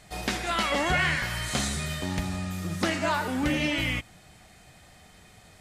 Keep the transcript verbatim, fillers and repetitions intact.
They got rats, they got weed.